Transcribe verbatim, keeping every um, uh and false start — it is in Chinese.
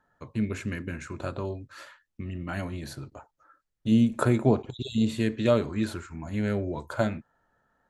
呃并不是每本书它都嗯蛮有意思的吧？你可以给我推荐一些比较有意思的书吗？因为我看